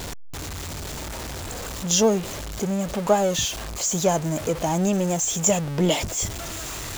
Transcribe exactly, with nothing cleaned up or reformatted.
джой ты меня пугаешь всеядный это они меня съедят блядь